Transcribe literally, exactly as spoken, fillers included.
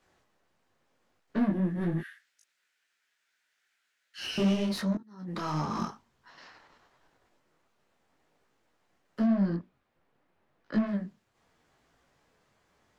うんうんうん。へえ、そうなんだ。うん、うん、